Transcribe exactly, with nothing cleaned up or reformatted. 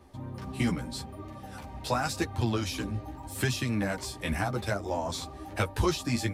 Humans. Plastic pollution, fishing nets, and habitat loss have pushed these